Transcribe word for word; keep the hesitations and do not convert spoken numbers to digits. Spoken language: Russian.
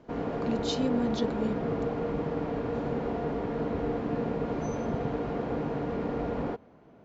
включи мэджик ви